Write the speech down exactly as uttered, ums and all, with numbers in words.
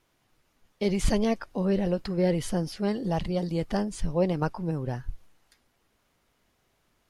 Erizainak ohera lotu behar izan zuen larrialdietan zegoen emakume hura.